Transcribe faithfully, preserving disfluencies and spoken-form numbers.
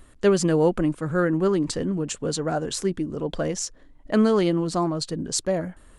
There was no opening for her in Willington, which was a rather sleepy little place, and Lillian was almost in despair.